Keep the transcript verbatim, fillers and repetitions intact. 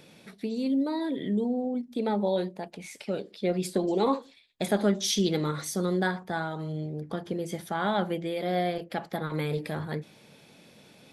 Film, l'ultima volta che, s- che ho, che ho visto uno è stato al cinema. Sono andata mm, qualche mese fa a vedere Capitan America al